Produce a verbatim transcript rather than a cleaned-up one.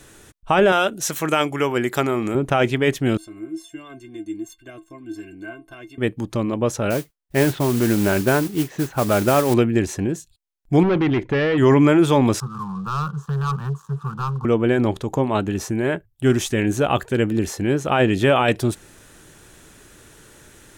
Hala Sıfırdan Globali kanalını takip etmiyorsanız şu an dinlediğiniz platform üzerinden takip et butonuna basarak en son bölümlerden ilk siz haberdar olabilirsiniz. Bununla birlikte yorumlarınız olması durumunda selam et sıfırdan globale nokta com adresine görüşlerinizi aktarabilirsiniz. Ayrıca iTunes